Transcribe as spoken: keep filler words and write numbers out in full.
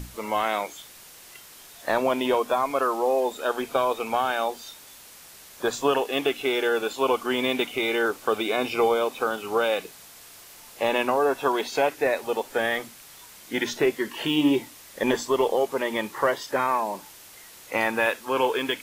thousand miles. And when the odometer rolls every thousand miles, this little indicator, this little green indicator for the engine oil turns red. And in order to reset that little thing, you just take your key in this little opening and press down, and that little indicator